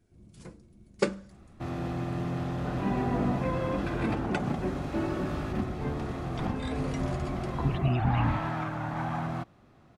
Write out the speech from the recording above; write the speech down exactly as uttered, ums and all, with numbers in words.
Good evening.